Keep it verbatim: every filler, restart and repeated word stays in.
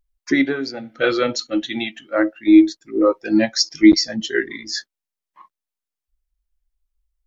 Traders and peasants continued to aggregate throughout the next three centuries.